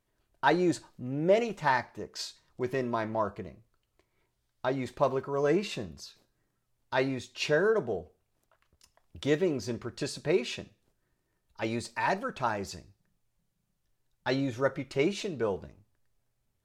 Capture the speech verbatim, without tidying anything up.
I use many tactics within my marketing. I use public relations. I use charitable givings and participation. I use advertising. I use reputation building.